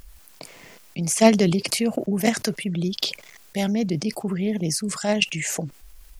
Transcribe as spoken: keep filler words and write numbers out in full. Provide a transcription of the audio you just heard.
Une salle de lecture ouverte au public permet de découvrir les ouvrages du fonds.